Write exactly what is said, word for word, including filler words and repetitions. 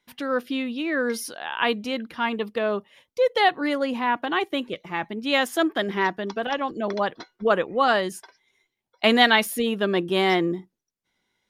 after a few years, I did kind of go, did that really happen? I think it happened. Yeah, something happened, but I don't know what, what it was. And then I see them again